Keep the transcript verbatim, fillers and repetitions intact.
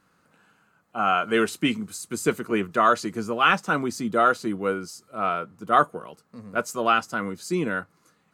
uh, they were speaking specifically of Darcy, because the last time we see Darcy was uh, the Dark World. Mm-hmm. That's the last time we've seen her.